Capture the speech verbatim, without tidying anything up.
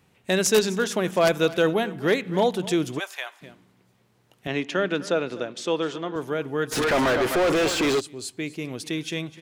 And it says in verse twenty-five that there went great multitudes with him. And he turned and said unto them. So there's a number of red words that come right before this. Jesus was speaking, was teaching.